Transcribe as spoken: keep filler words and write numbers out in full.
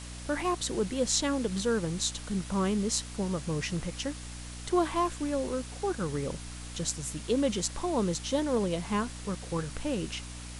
Perhaps it would be a sound observance to confine this form of motion picture to a half reel or quarter reel, just as the Imagist poem is generally a half or quarter page.